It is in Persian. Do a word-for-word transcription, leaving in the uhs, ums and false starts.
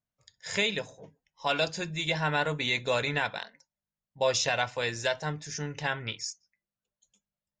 خیلی خوب، حالا تو دیگه همه رو به یه گاری نبند. با شرف و عزتم توشون کم نیست.